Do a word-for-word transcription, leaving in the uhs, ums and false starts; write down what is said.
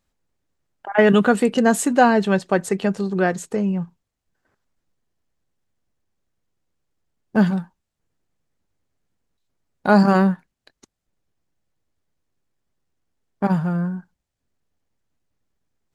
Ah, eu nunca vi aqui na cidade, mas pode ser que em outros lugares tenham. Aham, aham, aham.